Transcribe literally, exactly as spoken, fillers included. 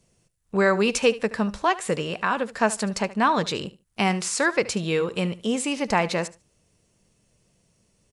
where we take the complexity out of custom technology and serve it to you in easy-to-digest